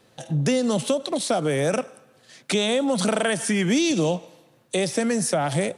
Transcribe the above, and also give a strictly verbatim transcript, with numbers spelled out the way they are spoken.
de nosotros saber que hemos recibido ese mensaje